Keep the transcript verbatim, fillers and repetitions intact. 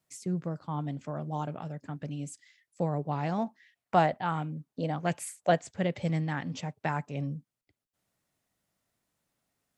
super common for a lot of other companies for a while. But, um, you know, let's, let's put a pin in that and check back in